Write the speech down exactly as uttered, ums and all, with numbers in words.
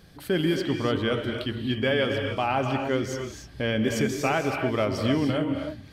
Feliz que o projeto, que ideias básicas é, necessárias para o Brasil, né?